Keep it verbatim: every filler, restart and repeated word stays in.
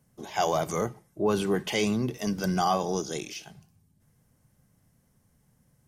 however, was retained in the novelization.